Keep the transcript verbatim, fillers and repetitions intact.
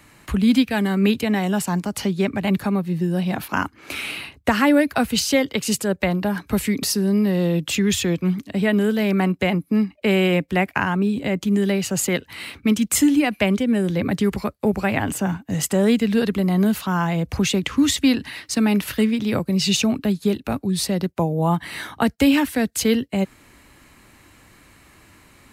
politikerne og medierne og alle os andre tage hjem? Hvordan kommer vi videre herfra? Der har jo ikke officielt eksisteret bander på Fyn siden øh, tyve sytten. Her nedlagde man banden øh, Black Army. Øh, de nedlagde sig selv. Men de tidligere bandemedlemmer, de opererer altså øh, stadig. Det lyder det blandt andet fra øh, Projekt Husvild, som er en frivillig organisation, der hjælper udsatte borgere. Og det har ført til, at